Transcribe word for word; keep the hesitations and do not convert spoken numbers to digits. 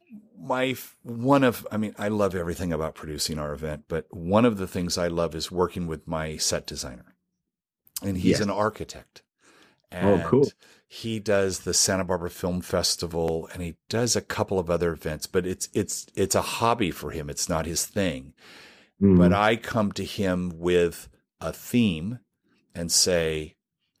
my, one of, I mean, I love everything about producing our event, but one of the things I love is working with my set designer. And he's yes. an architect. And oh, cool. He does the Santa Barbara Film Festival, and he does a couple of other events, but it's, it's, it's a hobby for him. It's not his thing. Mm. But I come to him with a theme and say,